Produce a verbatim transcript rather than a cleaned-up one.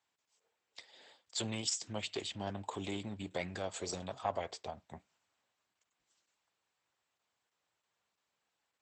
Zunächst möchte ich meinem Kollegen Wiebenga für seine Arbeit danken.